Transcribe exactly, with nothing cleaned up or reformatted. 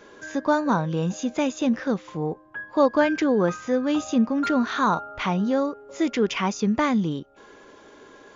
司官网联系在线客服，或关注我司微信公众号谈优自助查询办理。